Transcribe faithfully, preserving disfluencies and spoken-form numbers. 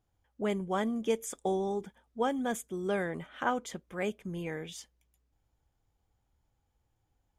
When one gets old, one must learn how to break mirrors.